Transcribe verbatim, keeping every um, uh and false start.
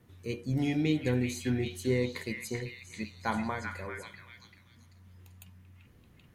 est inhumé dans le cimetière chrétien de Tamagawa.